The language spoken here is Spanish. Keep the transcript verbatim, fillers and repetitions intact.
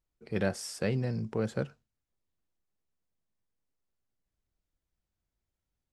que era Seinen, ¿puede ser?